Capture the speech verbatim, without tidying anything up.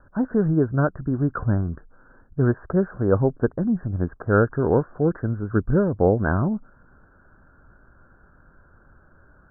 I fear he is not to be reclaimed. There is scarcely a hope that anything in his character or fortunes is repairable now.